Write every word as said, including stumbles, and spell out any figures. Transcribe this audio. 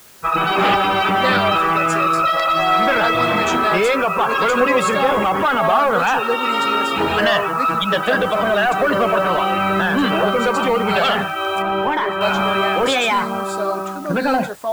முடி வச்சிருக்கேன் உங்க அப்பா நான் பாவல அண்ணே இந்த திருட்டு பசங்களை போலீஸ்ல படுத்துறோம் ஒருத்தன் தப்பிச்சு ஓடி போயிட்டான் ஓடியா